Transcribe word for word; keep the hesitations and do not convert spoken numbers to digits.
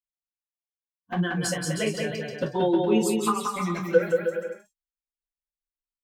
A nanoseconds later, the ball whizzed past him in a fluid.